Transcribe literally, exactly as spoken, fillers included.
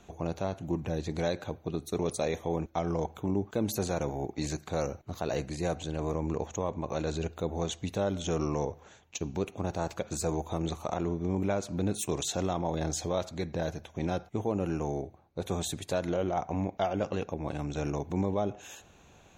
ኩነታት ጉዳይ ትግራይ ካብ ቁጥጥር ወጻኢ ይኸውን ኣሎ ክብሉ ከም ዝተዛረቡ ይዝከር ንኻልኣይ ግዜ ኣብ ዝነበሮም ልኡኽቶ ኣብ መቐለ ዝርከብ ሆስፒታል ዘሎ ጭቡጥ ኩነታት ክዕዘቡ ከም ዝኽኣሉ ብምግላጽ ብንጹር ሰላማውያን ሰባት ገዳያት ኩናት ይኾኑ ኣለዉ እቲ ሆስፒታል ልዕሊ ዓቕሙ ኣዕለቕሊቖም እዮም ዘለዉ ብምባል